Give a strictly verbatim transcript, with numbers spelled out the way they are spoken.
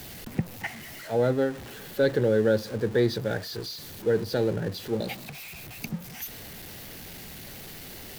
However, Falconoi rests at the base of Axis, where the Selenites dwell.